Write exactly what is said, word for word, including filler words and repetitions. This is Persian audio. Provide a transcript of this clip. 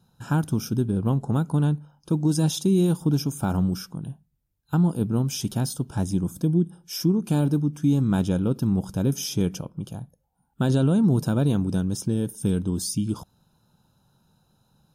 هر طور شده به ابرام کمک کنن تا گذشته خودشو فراموش کنه. اما ابرام شکست و پذیرفته بود، شروع کرده بود توی مجلات مختلف شعر چاپ میکرد. مجله‌های معتبری هم بودن مثل فردوسی،